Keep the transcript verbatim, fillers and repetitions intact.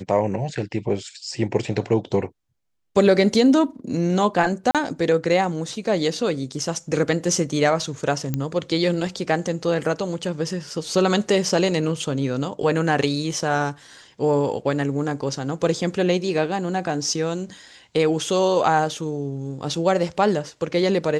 cantado, ¿no? O sea, el tipo es cien por ciento productor. Por lo que entiendo, no canta, pero crea música y eso, y quizás de repente se tiraba sus frases, ¿no? Porque ellos no es que canten todo el rato, muchas veces so- solamente salen en un sonido, ¿no? O en una risa, o, o en alguna cosa, ¿no? Por ejemplo, Lady Gaga en una canción eh, usó a su, a su guardaespaldas, porque a ella le pareció